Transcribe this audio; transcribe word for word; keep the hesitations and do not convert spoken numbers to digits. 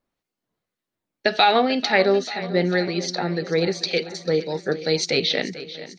The following titles have been released on the Greatest Hits label for PlayStation.